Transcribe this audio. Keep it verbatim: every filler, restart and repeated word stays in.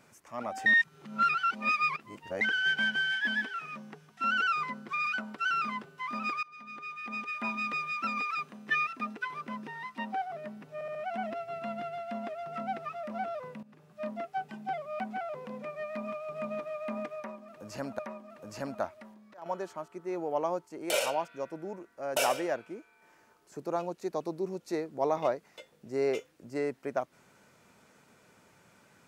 স্থান আছে। ঝেমটা ঝেমটা আমাদের সংস্কৃতি বলা হচ্ছে এই আওয়াজ যতদূর যাবে আর কি, সুতরাং হচ্ছে ততদূর হচ্ছে বলা হয় যে যে প্রেতাত্মা